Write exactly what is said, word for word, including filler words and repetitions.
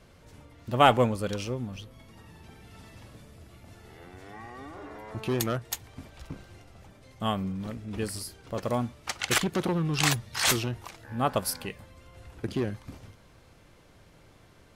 Давай обойму заряжу, может. Окей, да. А, без патрон. Какие патроны нужны, скажи? Натовские. Какие?